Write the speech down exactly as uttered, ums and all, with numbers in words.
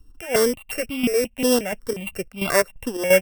and pretty loosely and optimistically off towards